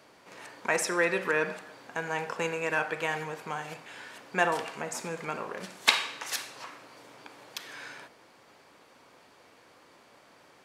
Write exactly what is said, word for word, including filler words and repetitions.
my serrated rib, and then cleaning it up again with my metal, my smooth metal rib.